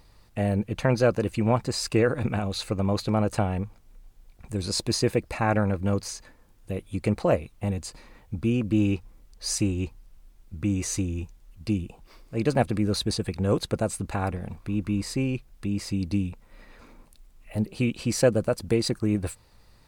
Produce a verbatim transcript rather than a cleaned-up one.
And it turns out that if you want to scare a mouse for the most amount of time, there's a specific pattern of notes that you can play, and it's B, B, C, B, C, D. It doesn't have to be those specific notes, but that's the pattern. B, B, C, B, C, D. And he, he said that that's basically the